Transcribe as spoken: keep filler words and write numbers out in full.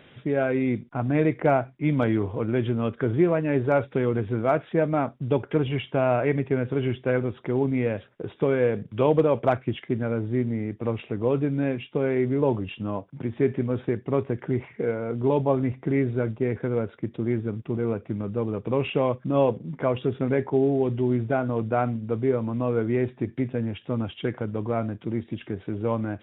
Rusija i Amerika imaju određeno otkazivanja i zastoje u rezervacijama, dok tržišta, emitivna tržišta Europske unije stoje dobro, praktički na razini prošle godine, što je i logično. Prisjetimo se proteklih e, globalnih kriza gdje je hrvatski turizam tu relativno dobro prošao, no kao što sam rekao u uvodu, iz dana u dan dobivamo nove vijesti, pitanje što nas čeka do glavne turističke sezone